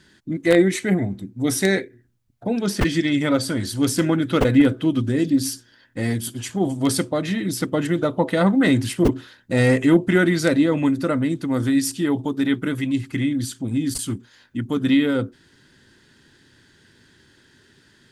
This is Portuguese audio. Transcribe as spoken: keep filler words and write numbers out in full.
E aí eu te pergunto, você, como você agiria em relação a isso? Você monitoraria tudo deles? É, tipo, você pode, você pode me dar qualquer argumento. Tipo, é, eu priorizaria o monitoramento, uma vez que eu poderia prevenir crimes com isso e poderia